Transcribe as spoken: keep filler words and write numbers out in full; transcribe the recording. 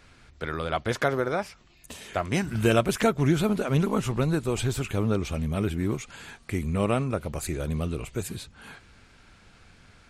Pero lo de la pesca es verdad. También. De la pesca, curiosamente, a mí lo que me sorprende de todos estos que hablan de los animales vivos, que ignoran la capacidad animal de los peces.